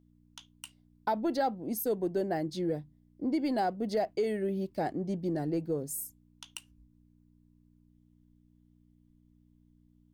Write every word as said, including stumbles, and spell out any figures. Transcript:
Abuja bụ isi obodo Naịjirịa. Ndị bi na Abuja erughị ka ndị bi na Lagos.